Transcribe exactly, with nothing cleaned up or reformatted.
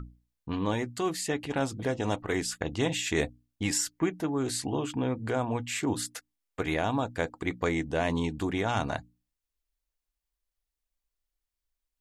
Но и то, всякий раз глядя на происходящее, испытываю сложную гамму чувств, прямо как при поедании дуриана.